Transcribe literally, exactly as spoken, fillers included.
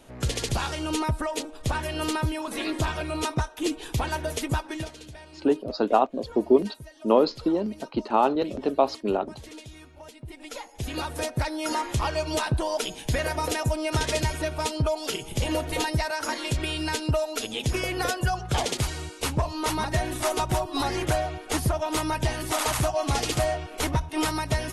Aus Soldaten aus Burgund, Neustrien, Aquitanien und dem Baskenland.